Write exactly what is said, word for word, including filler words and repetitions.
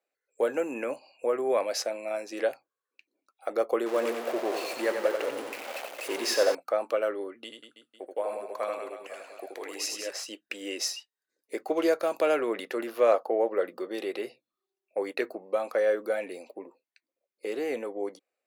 Wano nno waliwo amasaŋŋanzira agakolebwa n'ekkubo lya Batoni erisala mu Kampala Road okwambuka ku poliisi ya C P S. Ekkubo lya Kampala Road tolivaako wabula ligoberere oyite ku bbanka ya Uganda enkulu. Era eno bw'ogi